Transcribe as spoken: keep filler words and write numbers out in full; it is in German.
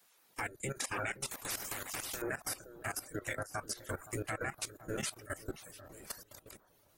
Ein Intranet ist ein Rechnernetz, das im Gegensatz zum Internet nicht öffentlich ist.